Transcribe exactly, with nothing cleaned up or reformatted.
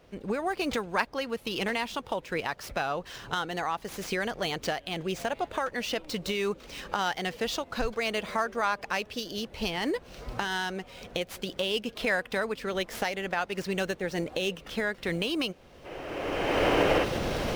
We're working directly with the International Poultry Expo um, and their offices here in Atlanta, and we set up a partnership to do uh, an official co-branded Hard Rock I P E pin. Um, it's the egg character, which we're really excited about because we know that there's an egg character naming